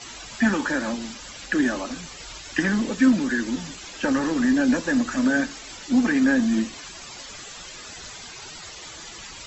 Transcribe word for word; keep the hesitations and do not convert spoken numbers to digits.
ပြုလုပ်ခဲ့တာကိုတွေ့ရပါတယ်ဒီလိုအပြုအမူတွေကိုကျွန်တော်တို့အနေနဲ့လက်သင့်မခံဘဲဥပဒေနဲ့ညီ